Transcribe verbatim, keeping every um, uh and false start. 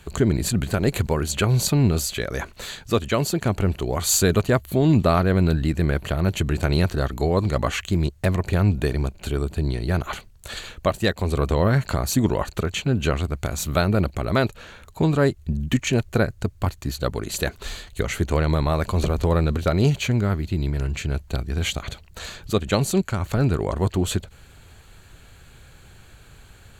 Prim-Ministru Britannik Boris Johnson nas-ġelja. Zoti Johnson kan premtuars dot jabfun darja minn l-lidi me plana ċi Britanija tal-argod gabax kimi Evropjan deri ma tridetinja janar. Partija konservatore ka siguru artreċ ġarġa ta' pass vanda na parlament kondraj duċina tret partis laboristi. Kjox vitorja ma' mala konservatore na Britanija ċenga viti nimin nċina tal-diet stat. Zoti Johnson ka fenderu arvotusit